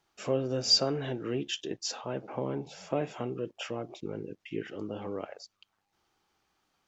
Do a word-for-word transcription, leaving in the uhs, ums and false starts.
For the sun had reached its high point, five hundred tribesmen appeared on the horizon.